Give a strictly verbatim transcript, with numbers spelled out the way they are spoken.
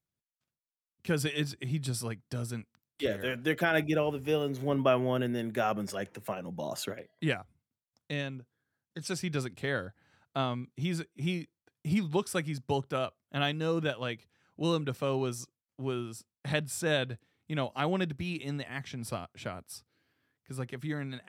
Because it's he just like doesn't care. Yeah, they're they're kind of get all the villains one by one, and then Goblin's like the final boss, right? Yeah. And it's just he doesn't care. Um he's he he looks like he's bulked up. And I know that like Willem Dafoe was was had said, you know, I wanted to be in the action so- shots. Because like if you're in an